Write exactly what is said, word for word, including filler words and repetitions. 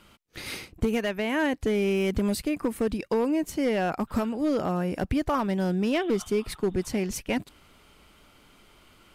Det kan da være, at det, det måske kunne få de unge til at, at komme ud og, og bidrage med noget mere, hvis de ikke skulle betale skat.